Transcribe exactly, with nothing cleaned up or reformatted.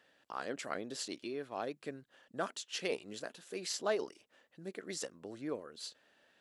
I am trying to see if I can not change that face slightly and make it resemble yours.